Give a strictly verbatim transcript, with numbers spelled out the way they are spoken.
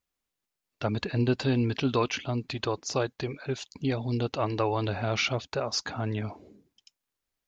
Damit endete in Mitteldeutschland die dort seit dem elften Jahrhundert andauernde Herrschaft der Askanier.